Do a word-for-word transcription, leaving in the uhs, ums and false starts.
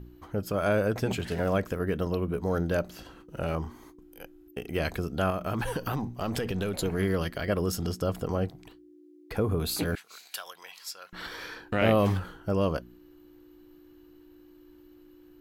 It's uh, it's interesting. I like that we're getting a little bit more in depth. Um, yeah, because now I'm I'm I'm taking notes over here. Like I got to listen to stuff that my co-hosts are telling me. So, right. Um, I love it.